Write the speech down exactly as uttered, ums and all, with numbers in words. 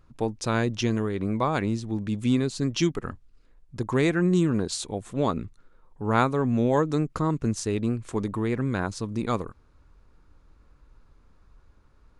voltaic-generating bodies will be Venus and Jupiter, the greater nearness of one, rather more than compensating for the greater mass of the other.